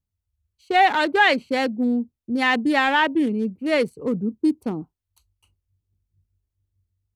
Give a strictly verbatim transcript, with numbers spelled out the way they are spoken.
Ṣé ọjọ́ Ìṣẹ́gun ni a bí arábìnrin Grace Odùpìtàn?